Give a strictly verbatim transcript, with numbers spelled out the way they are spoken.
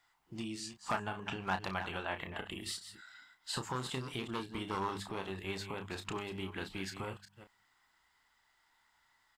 these fundamental mathematical identities. So first is a plus b the whole square is a square plus two a b plus b square.